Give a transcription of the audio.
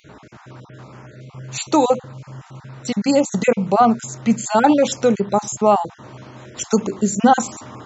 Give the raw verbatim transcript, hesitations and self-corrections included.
Что, тебе Сбербанк специально, что ли, послал, чтобы из нас